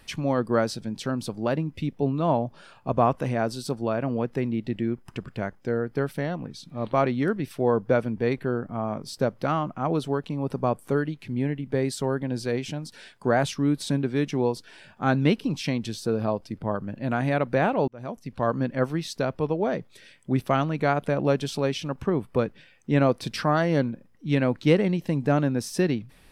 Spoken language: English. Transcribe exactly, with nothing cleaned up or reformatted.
much more aggressive in terms of letting people know about the hazards of lead and what they need to do to protect their, their families. Uh, about a year before Bevan Baker uh, stepped down, I was working with about thirty community-based organizations, grassroots individuals, on making changes to the health department. And I had to battle the health department every step of the way. We finally got that legislation approved. But, you know, to try and, you know, get anything done in the city,